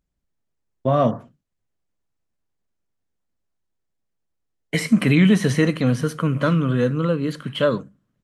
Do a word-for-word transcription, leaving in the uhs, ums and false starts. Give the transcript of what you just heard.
Wow, es increíble esa serie que me estás contando, en realidad no la había escuchado.